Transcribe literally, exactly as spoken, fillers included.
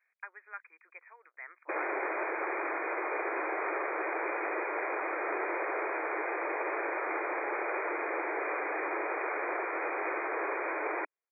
I was lucky to get hold of them for...